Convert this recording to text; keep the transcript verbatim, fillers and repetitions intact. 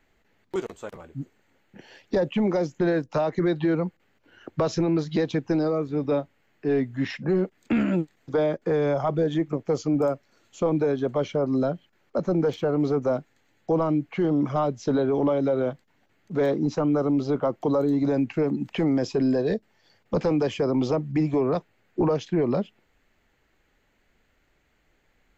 Buyurun Sayın Valim. Ya tüm gazeteleri takip ediyorum. Basınımız gerçekten Elazığ'da e, güçlü ve e, habercilik noktasında son derece başarılılar. Vatandaşlarımıza da olan tüm hadiseleri, olayları ve insanlarımızı, hakları ilgilendiren tüm, tüm meseleleri vatandaşlarımıza bilgi olarak ulaştırıyorlar.